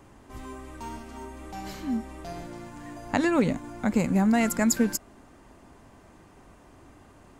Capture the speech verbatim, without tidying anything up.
Hm. Halleluja. Okay, wir haben da jetzt ganz viel...